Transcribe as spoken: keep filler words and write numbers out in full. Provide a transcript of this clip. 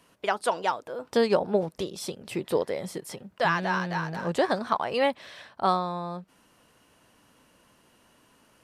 比较重要的，就是有目的性去做这件事情。对啊对啊对啊对啊，我觉得很好啊、欸、因为嗯、呃